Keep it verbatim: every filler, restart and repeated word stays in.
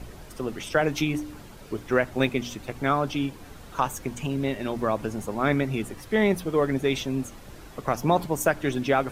delivery strategies with direct linkage to technology, cost containment, and overall business alignment. He has experience with organizations across multiple sectors and geographies